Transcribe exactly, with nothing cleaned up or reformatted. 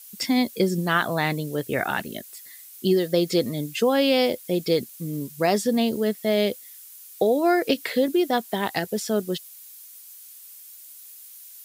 content is not landing with your audience. Either they didn't enjoy it, they didn't resonate with it, or it could be that that episode was